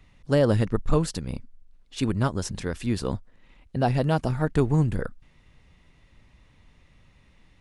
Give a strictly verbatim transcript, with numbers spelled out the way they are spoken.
Layla had proposed to me. She would not listen to refusal, and I had not the heart to wound her.